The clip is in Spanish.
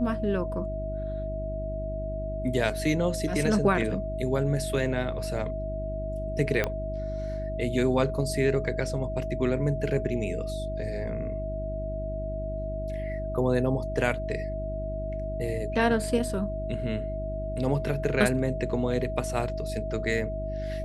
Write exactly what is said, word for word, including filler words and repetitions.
más loco. Ya, sí, no, sí tiene sentido. Guardo. Igual me suena, o sea, te creo. Eh, yo igual considero que acá somos particularmente reprimidos. Eh, como de no mostrarte. Eh, claro, sí, eso. Uh-huh. No mostrarte realmente cómo eres pasa harto. Siento que